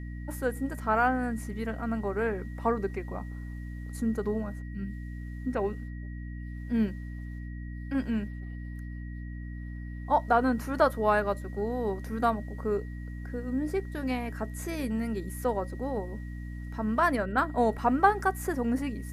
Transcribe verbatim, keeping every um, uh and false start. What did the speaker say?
진짜 잘하는 집이라는 거를 바로 느낄 거야. 진짜 너무 맛있어. 응. 진짜 어, 응, 응, 응. 어, 나는 둘 다 좋아해가지고 둘 다 먹고 그, 그 음식 중에 같이 있는 게 있어가지고 반반이었나? 어, 반반 까치 정식이 있어.